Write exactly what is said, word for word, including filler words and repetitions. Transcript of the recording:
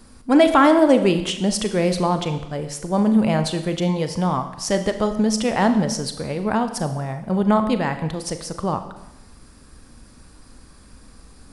When they finally reached Mister Gray's lodging place, the woman who answered Virginia's knock said that both Mister and Missus Gray were out somewhere and would not be back until six o'clock.